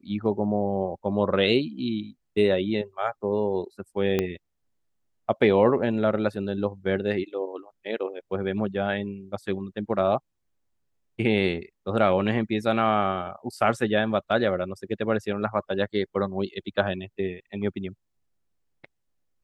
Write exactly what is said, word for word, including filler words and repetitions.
hijo como, como rey y de ahí en más todo se fue a peor en la relación de los verdes y los, los negros. Después vemos ya en la segunda temporada que los dragones empiezan a usarse ya en batalla, ¿verdad? No sé qué te parecieron las batallas que fueron muy épicas en este, en mi opinión.